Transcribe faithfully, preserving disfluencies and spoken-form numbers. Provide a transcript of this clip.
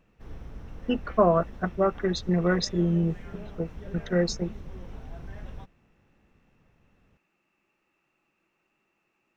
He taught at Rutgers University in New Brunswick, New Jersey.